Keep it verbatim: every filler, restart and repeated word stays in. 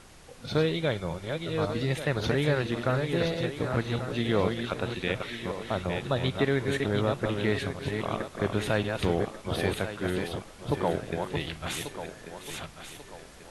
それ以外の、まあ、ビジネスタイム、それ以外の時間で、個人事業って形で、あの、まあ、似てるんですけど、ウェブアプリケーションとか、ウェブサイトの制作とかをやっています。